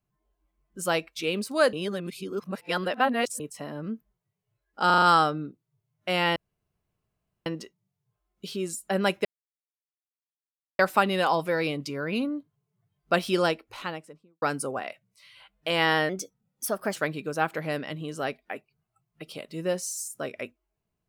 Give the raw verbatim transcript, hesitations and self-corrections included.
It's like James Wood meets him. Um, and and he's and like they're, they're finding it all very endearing, but he like panics and he runs away. And so of course Frankie goes after him, and he's like, I I can't do this. Like I